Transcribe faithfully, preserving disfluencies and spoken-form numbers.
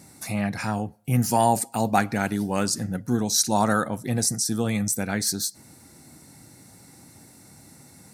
and how involved al-Baghdadi was in the brutal slaughter of innocent civilians that ISIS